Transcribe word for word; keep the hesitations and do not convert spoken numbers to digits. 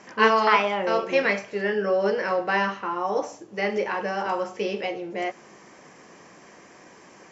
I will I will pay my student loan, I will buy a house then the other I will save and invest